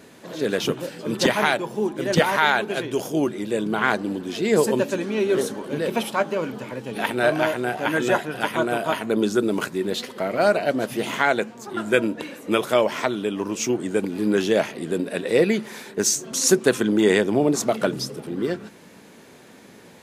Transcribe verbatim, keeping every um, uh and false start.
لا شوف امتحان امتحان الدخول الى المعاهد النموذجيه هو ستة بالمئة يرسبوا. كيفاش بتعدي اول الامتحانات هذه؟ احنا احنا احنا احنا, احنا مازلنا ما خديناش القرار، اما في حاله اذا نلقاو حل للرسوب اذا للنجاح اذا الالي ستة بالمئة هذا مو نسبه اقل من ستة بالمئة.